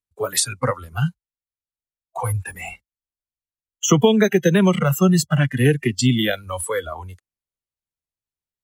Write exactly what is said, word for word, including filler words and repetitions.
¿Cuál es el problema? Cuénteme. Suponga que tenemos razones para creer que Gillian no fue la única.